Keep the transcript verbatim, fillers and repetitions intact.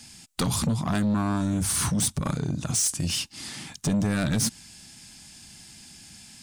doch noch einmal fußballlastig, denn der S